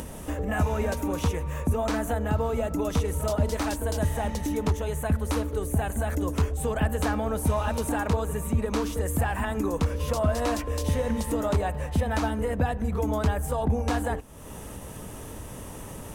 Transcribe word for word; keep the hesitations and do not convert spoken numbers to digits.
نباید باشه زار نزن نباید باشه ساعد خسته از سرپیچی مچای سخت و سفت و سرسخت و سرعت زمان و ساعت و سرباز زیر مشت سرهنگ و شاعر شعر می سراید شنونده بد می گماند صابون نزن